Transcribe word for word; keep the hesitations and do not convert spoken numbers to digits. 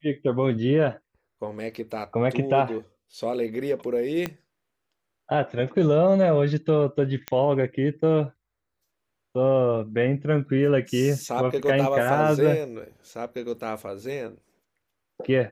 Victor, bom dia. Como é que tá Como é que tá? tudo? Só alegria por aí? Ah, tranquilão, né? Hoje tô, tô de folga aqui, tô, tô bem tranquilo aqui. Sabe o Vou que que eu ficar em tava casa. fazendo? Sabe o que que eu tava fazendo? O quê?